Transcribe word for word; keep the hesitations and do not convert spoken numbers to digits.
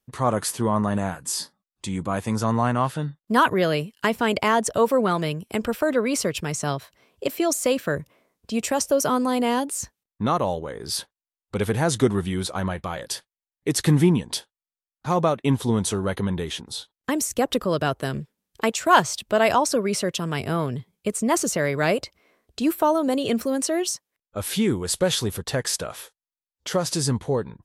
products through online ads. Do you buy things online often? Not really. I find ads overwhelming and prefer to research myself. It feels safer. Do you trust those online ads? Not always. But if it has good reviews, I might buy it. It's convenient. How about influencer recommendations? I'm skeptical about them. I trust, but I also research on my own. It's necessary, right? Do you follow many influencers? A few, especially for tech stuff. Trust is important.